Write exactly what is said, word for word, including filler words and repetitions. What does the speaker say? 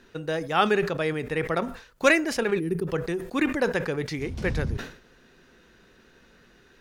இந்த யாமிருக்க பயமே திரைப்படம் குறைந்த செலவில் எடுக்கப்பட்டு குறிப்பிடத்தக்க வெற்றியை பெற்றது.